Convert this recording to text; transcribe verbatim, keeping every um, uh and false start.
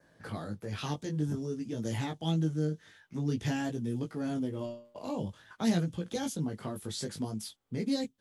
cart. They hop into the, you know, they hop onto the lily pad and they look around and they go, oh, I haven't put gas in my car for six months. Maybe I,